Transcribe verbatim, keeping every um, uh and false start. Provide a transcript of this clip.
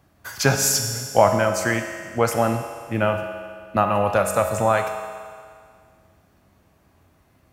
Just walking down the street, whistling, you know, not knowing what that stuff is like.